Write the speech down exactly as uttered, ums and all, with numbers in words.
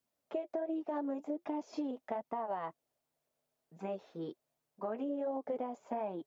受け取りが難しい方は、ぜひご利用ください。